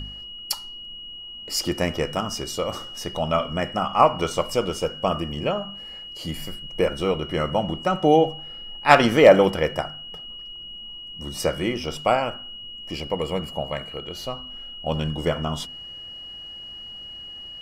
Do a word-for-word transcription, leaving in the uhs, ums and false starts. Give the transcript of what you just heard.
Ce qui est inquiétant, c'est ça, c'est qu'on a maintenant hâte de sortir de cette pandémie-là, qui perdure depuis un bon bout de temps, pour arriver à l'autre étape. Vous le savez, j'espère, puis je n'ai pas besoin de vous convaincre de ça, on a une gouvernance